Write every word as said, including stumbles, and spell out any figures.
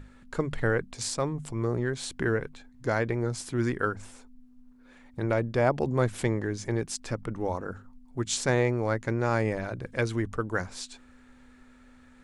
compare it to some familiar spirit guiding us through the earth, and I dabbled my fingers in its tepid water, which sang like a naiad as we progressed.